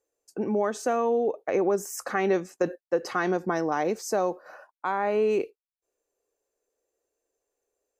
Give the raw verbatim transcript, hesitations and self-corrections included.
more so. It was kind of the, the time of my life. So I,